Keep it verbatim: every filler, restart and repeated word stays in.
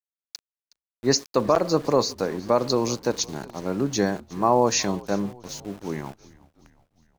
Jest to bardzo proste i bardzo użyteczne, ale ludzie mało się tem posługują